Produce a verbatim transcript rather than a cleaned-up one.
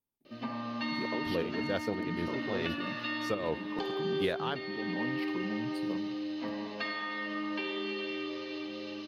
Playing with that's only a neutral plane. So, yeah, I'm.